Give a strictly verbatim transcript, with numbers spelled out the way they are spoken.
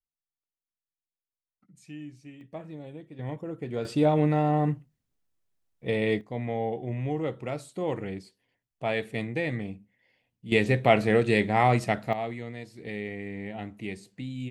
Sí, sí, parce, imagínate que yo me acuerdo que yo hacía una, eh, como un muro de puras torres para defenderme. Y ese parcero llegaba y sacaba aviones eh, antiespía